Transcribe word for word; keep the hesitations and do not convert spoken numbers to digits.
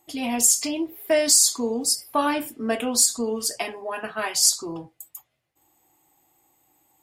It has ten first schools, five middle schools and one high school.